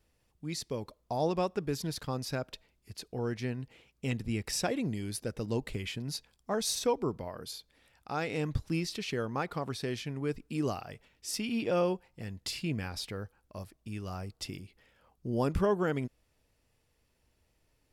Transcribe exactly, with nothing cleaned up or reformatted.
We spoke all about the business concept, its origin, and the exciting news that the locations are sober bars. I am pleased to share my conversation with Eli, C E O and Tea Master of Eli Tea. One programming